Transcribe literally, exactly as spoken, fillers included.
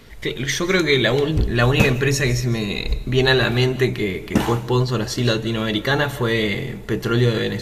Yo creo que la, un, la única empresa que se me viene a la mente que, que fue sponsor así latinoamericana fue Petróleo de Venezuela.